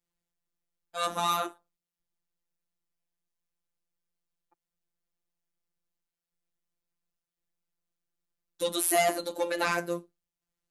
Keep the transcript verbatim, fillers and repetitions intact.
Aham. Tudo certo, tudo combinado.